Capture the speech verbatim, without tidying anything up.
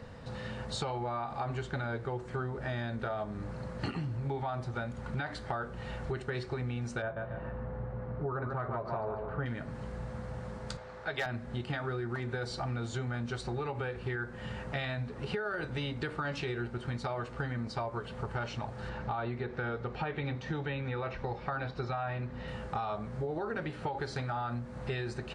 So uh, I'm just going to go through and um, move on to the next part, which basically means that we're going to talk about Solid Premium. Again, you can't really read this. I'm going to zoom in just a little bit here. And here are the differentiators between SOLIDWORKS Premium and SOLIDWORKS Professional. Uh, you get the, the piping and tubing, the electrical harness design. Um, what we're going to be focusing on is the